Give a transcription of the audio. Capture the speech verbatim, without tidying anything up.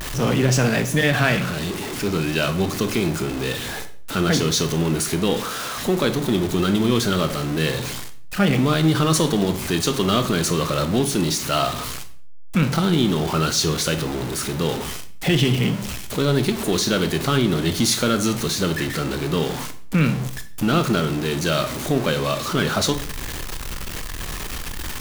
そういらっしゃらないですね。はい、はい、ということでじゃあ僕とケン君で話をしようと思うんですけど、はい、今回特に僕何も用意してなかったんで、はい、前に話そうと思ってちょっと長くなりそうだからボツにした単位のお話をしたいと思うんですけど、うん、へいへいへい。これがね結構調べて単位の歴史からずっと調べていったんだけど、うん、長くなるんでじゃあ今回はかなりはしょ